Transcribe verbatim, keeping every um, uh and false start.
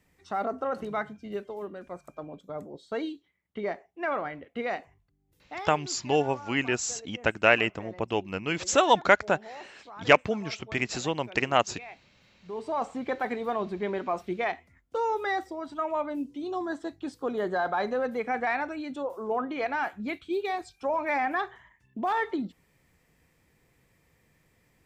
शरारत थी, बाकी चीजें तो मेरे पास खत्म हो चुका है वो सही, ठीक है, never mind, ठीक है. Там снова вылез и так далее и тому подобное. Ну и в целом как-то, я помню, что перед сезоном тринадцать... दो सौ अस्सी के तकरीबन हो चुके हैं मेरे पास, ठीक है. तो मैं सोच रहा हूँ अब इन तीनों में से किसको लिया जाए. बाय द वे देखा जाए ना तो ये जो लॉन्डी है ना, ये ठीक है, स्ट्रॉन्ग है ना, बट